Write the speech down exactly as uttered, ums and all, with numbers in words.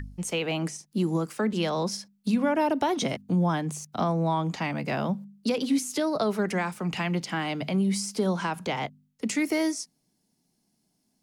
savings. You look for deals. You wrote out a budget once a long time ago, yet you still overdraft from time to time and you still have debt. The truth is,